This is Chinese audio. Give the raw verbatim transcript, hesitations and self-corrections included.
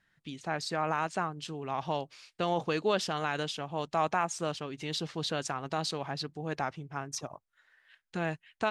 比赛需要拉赞助，然后等我回过神来的时候，到大四的时候已经是副社长了，当时我还是不会打乒乓球。对，